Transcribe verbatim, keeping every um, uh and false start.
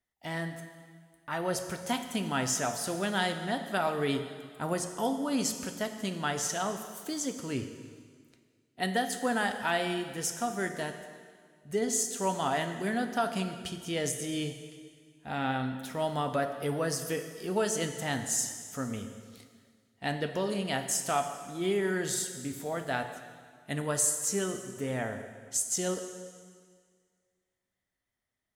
And I was protecting myself. So when I met Valerie, I was always protecting myself physically. And that's when I, I discovered that this trauma, and we're not talking P T S D um, trauma, but it was, it was intense for me. And the bullying had stopped years before that, and it was still there, still